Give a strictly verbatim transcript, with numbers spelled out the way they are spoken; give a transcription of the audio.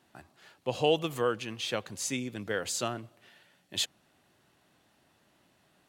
Behold, the virgin shall conceive and bear a son, and shall